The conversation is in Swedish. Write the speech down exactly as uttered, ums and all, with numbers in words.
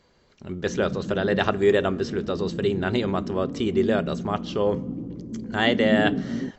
beslöt oss för det. Eller det hade vi ju redan beslutat oss för innan i och med att det var tidig lördagsmatch. Så nej, det,